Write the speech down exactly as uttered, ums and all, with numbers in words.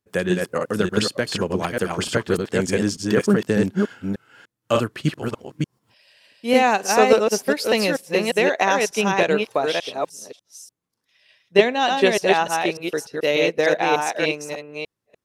that is, or their perspective of life, their perspective of things that is different than other people. Yeah, so the, the first thing is they're asking better questions. They're not just asking for today, they're asking